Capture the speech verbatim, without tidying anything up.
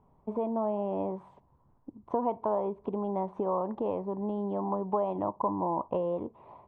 Ese no es sujeto de discriminación, que es un niño muy bueno como él,